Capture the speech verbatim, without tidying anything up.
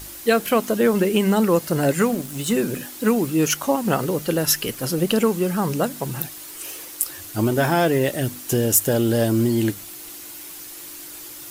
Jag pratade ju om det innan låten här, rovdjur. Rovdjurskameran låter läskigt. Alltså vilka rovdjur handlar det om här? Ja, men det här är ett ställe en mil